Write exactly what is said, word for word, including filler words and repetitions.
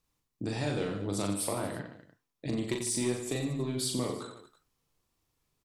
The heather was on fire, and you could see a thin blue smoke.